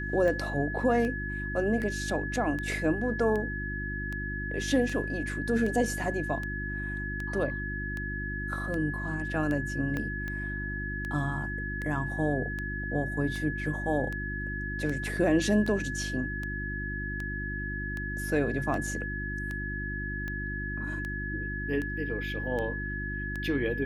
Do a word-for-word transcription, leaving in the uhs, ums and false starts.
我的头盔，我的那个手杖全部都身首异处，都是在其他地方。对，很夸张的经历啊、呃。然后我回去之后，就是全身都是青，所以我就放弃了。那那种时候，救援队